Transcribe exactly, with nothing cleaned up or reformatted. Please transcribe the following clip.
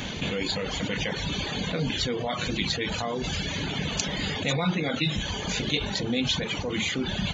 Very sorry for temperature. Doesn't be too hot, could be too cold. Now, one thing I did forget to mention that you probably should